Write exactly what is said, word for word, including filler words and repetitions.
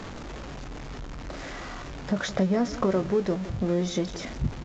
Так что я скоро буду выезжать.